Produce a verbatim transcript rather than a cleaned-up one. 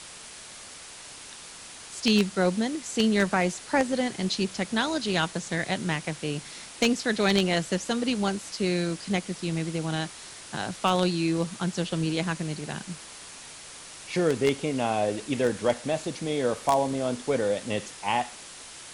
Steve Grobman, Senior Vice President and Chief Technology Officer at McAfee. Thanks for joining us. If somebody wants to connect with you, maybe they want to uh, follow you on social media, how can they do that? Sure, they can uh, either direct message me or follow me on Twitter, and it's at